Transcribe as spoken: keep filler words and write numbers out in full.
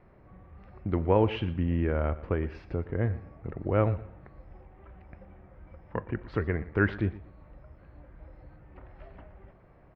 The well should be uh, placed. Okay, got a well. Before people start getting thirsty.